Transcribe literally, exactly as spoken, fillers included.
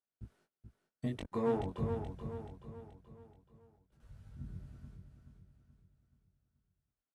into gold, gold, gold, gold, gold.